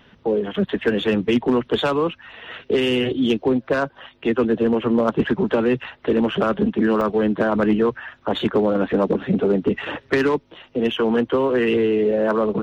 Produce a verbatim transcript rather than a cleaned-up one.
pues restricciones en vehículos pesados, eh, y en Cuenca, que es donde tenemos más dificultades, tenemos la treinta y uno, la cuarenta amarillo, así como la nacional por ciento veinte. Pero en ese momento eh, he hablado con